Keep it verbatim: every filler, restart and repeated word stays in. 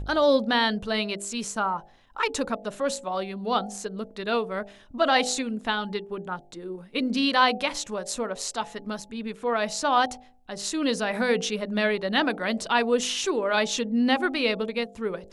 An old man playing at seesaw. I took up the first volume once and looked it over, but I soon found it would not do. Indeed, I guessed what sort of stuff it must be before I saw it. As soon as I heard she had married an emigrant, I was sure I should never be able to get through it.